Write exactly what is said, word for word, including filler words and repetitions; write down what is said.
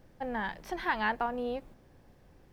ฉันน่ะฉันหางานตอนนี้